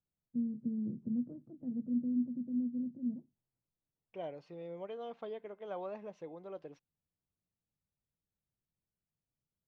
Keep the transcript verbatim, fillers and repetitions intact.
¿Tú, tú, tú me puedes contar de pronto un poquito más de la primera? Claro, si mi memoria no me falla, creo que la boda es la segunda o la tercera.